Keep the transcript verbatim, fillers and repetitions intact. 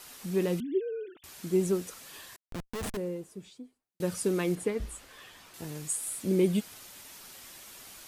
de la vie des autres. Après, ce shift vers ce mindset, euh, il met du